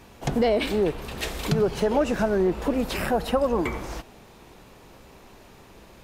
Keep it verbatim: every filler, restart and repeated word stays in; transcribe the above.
네. 이거, 이거 제모식 하는 풀이 최고죠.